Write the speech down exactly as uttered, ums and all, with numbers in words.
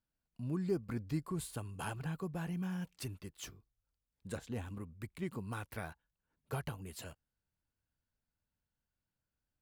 मूल्य वृद्धिको सम्भावनाको बारेमा चिन्तित छु, जसले हाम्रो बिक्रीको मात्रा घटाउनेछ।